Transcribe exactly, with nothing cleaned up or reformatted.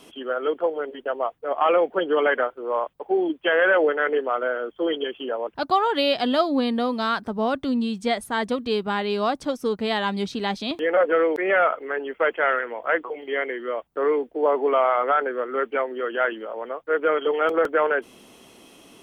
ရှိပဲလှုပ်ထုံးဝင်ပြီးကြမှာအားလုံးဖွင့်ပြောလိုက်တာဆိုတော့အခုကြံရတဲ့ဝန်ထမ်းတွေမှာလည်းစိုးရိမ်နေရှိတာပေါ့အကိုတို့တွေအလုပ်ဝင်တော့ကသဘောတူညီချက်စာချုပ်တွေဘာတွေရောချုပ်ဆိုခဲ့ရတာမျိုးရှိလားရှင်ဒီတော့ကျွန်တော်တို့ပြရ manufacturing ပေါ့အဲ့ company ကနေပြီးတော့ကျွန်တော်တို့ကိုကာကိုလာကနေပြီးလွှဲပြောင်းပြီးတော့ရယူတာပေါ့နော်လွှဲပြောင်းလုပ်ငန်းလွှဲပြောင်းတဲ့